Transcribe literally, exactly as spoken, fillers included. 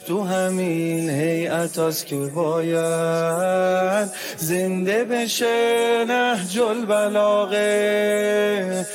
تو همین هیئت است که باید زنده بشه نهج البلاغه.